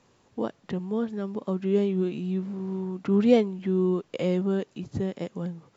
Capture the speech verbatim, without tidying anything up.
what the most number of durian you you durian you ever eaten at one